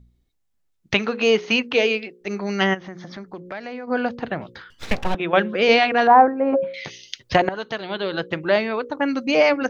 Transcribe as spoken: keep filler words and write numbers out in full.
Tengo que decir que hay, tengo una sensación culpable yo con los terremotos. Es como que igual es agradable. O sea, no los terremotos, los temblores a mí me gusta cuando tiembla,